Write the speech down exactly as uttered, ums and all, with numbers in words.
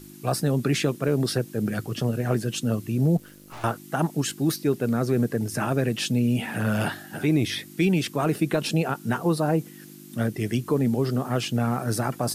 vlastne on prišiel prvého septembra ako člen realizačného tímu a tam už spustil ten, nazveme ten záverečný uh, finish. finish kvalifikačný a naozaj uh, tie výkony možno až na zápas